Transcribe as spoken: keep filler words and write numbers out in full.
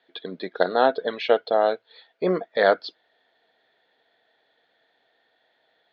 im Dekanat Emschertal im Erzbistum